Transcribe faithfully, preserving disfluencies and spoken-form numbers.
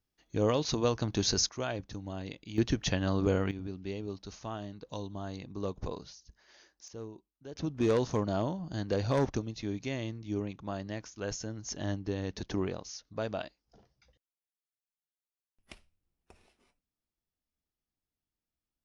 You're also welcome to subscribe to my YouTube channel, where you will be able to find all my blog posts. So that would be all for now, and I hope to meet you again during my next lessons and uh, tutorials. Bye bye.